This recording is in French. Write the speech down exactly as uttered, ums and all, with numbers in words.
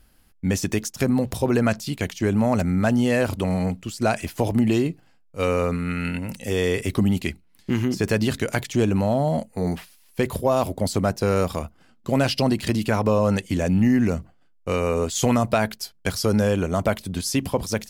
Mais c'est extrêmement problématique actuellement la manière dont tout cela est formulé euh, et, et communiqué. Mmh. C'est-à-dire qu'actuellement, on fait croire au consommateur qu'en achetant des crédits carbone, il annule euh, son impact personnel, l'impact de ses propres activités